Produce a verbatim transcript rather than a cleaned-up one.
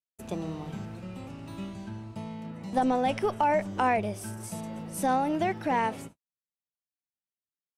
anymore. The Maleku art artists selling their crafts